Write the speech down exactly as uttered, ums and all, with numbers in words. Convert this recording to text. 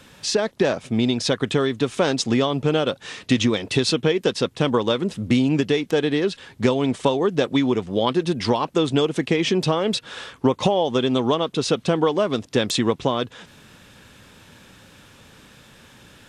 SecDef, meaning Secretary of Defense Leon Panetta. Did you anticipate that September eleventh being the date that it is, going forward, that we would have wanted to drop those notification times? Recall that in the run-up to September eleventh, Dempsey replied,